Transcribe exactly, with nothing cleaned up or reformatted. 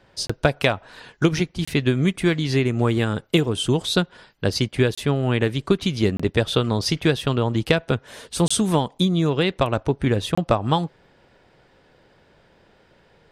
PACA. L'objectif est de mutualiser les moyens et ressources. La situation et la vie quotidienne des personnes en situation de handicap sont souvent ignorées par la population par manque